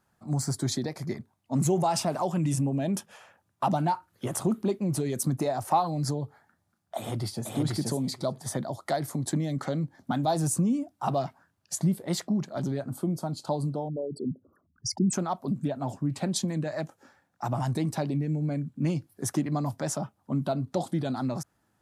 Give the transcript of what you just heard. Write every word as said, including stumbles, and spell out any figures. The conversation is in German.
muss es durch die Decke gehen. Und so war ich halt auch in diesem Moment. Aber na, jetzt rückblickend, so jetzt mit der Erfahrung und so, ey, hätte ich das hätte durchgezogen. Ich, ich glaube, das hätte auch geil funktionieren können. Man weiß es nie, aber es lief echt gut. Also wir hatten fünfundzwanzigtausend Downloads und es ging schon ab. Und wir hatten auch Retention in der App. Aber man denkt halt in dem Moment, nee, es geht immer noch besser. Und dann doch wieder ein anderes.